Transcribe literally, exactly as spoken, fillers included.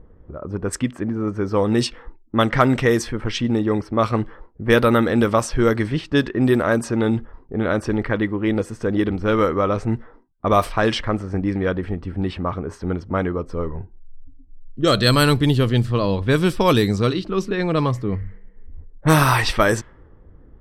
Also das gibt's in dieser Saison nicht. Man kann einen Case für verschiedene Jungs machen. Wer dann am Ende was höher gewichtet in den einzelnen, in den einzelnen Kategorien, das ist dann jedem selber überlassen. Aber falsch kannst du es in diesem Jahr definitiv nicht machen, ist zumindest meine Überzeugung. Ja, der Meinung bin ich auf jeden Fall auch. Wer will vorlegen? Soll ich loslegen oder machst du? Ah, ich weiß.